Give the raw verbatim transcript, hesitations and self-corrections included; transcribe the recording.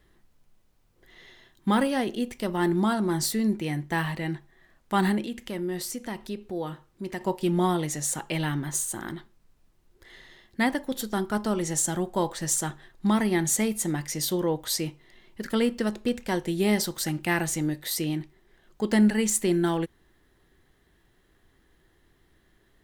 Maria ei itke vain maailman syntien tähden, vaan hän itkee myös sitä kipua, mitä koki maallisessa elämässään. Näitä kutsutaan katolisessa rukouksessa Marian seitsemäksi suruksi, jotka liittyvät pitkälti Jeesuksen kärsimyksiin, kuten ristiinnauli,